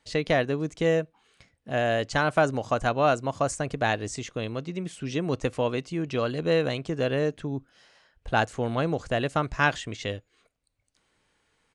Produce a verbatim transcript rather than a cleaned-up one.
شیر کرده بود که چند نفر از مخاطبا از ما خواستن که بررسیش کنیم. ما دیدیم سوژه متفاوتی و جالبه و اینکه داره تو پلتفرم‌های مختلف هم پخش میشه.